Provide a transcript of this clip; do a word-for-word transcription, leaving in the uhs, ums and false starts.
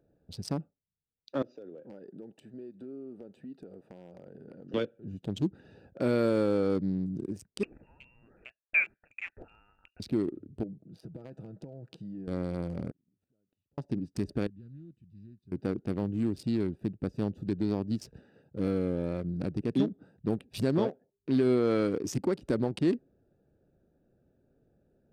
C'est ça? un seul, ouais, ouais. Donc tu mets deux vingt-huit, heu, enfin, hem, Ouais. juste en dessous. Hem, est-ce que parce que bon, ça paraît être un temps qui, heu, je pense tu tu espérais bien mieux. Tu disais que tu as tu as vendu aussi, heu, le fait de passer en dessous des deux heures dix, hem, à Mmh. Decathlon. Donc Ouais. finalement, le c'est quoi qui t'a manqué?